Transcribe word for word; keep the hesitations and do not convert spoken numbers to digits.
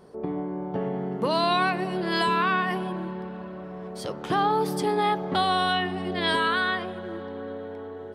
Borderline, so close to that borderline.